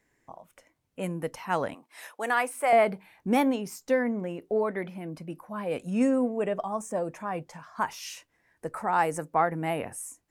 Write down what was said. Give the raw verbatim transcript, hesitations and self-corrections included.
in the telling. When I said many sternly ordered him to be quiet, you would have also tried to hush the cries of Bartimaeus.